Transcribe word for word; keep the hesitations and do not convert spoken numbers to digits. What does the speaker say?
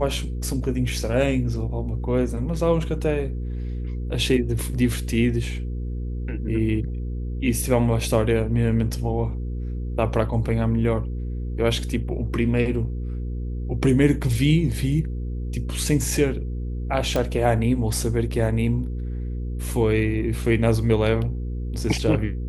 eu acho que são um bocadinho estranhos ou alguma coisa, mas há uns que até achei dif- divertidos Uhum. e, e se tiver uma história minimamente boa, dá para acompanhar melhor. Eu acho que tipo o primeiro, o primeiro que vi, vi, tipo, sem ser a achar que é anime ou saber que é anime, foi, foi Inazuma Eleven. Não sei se já vi.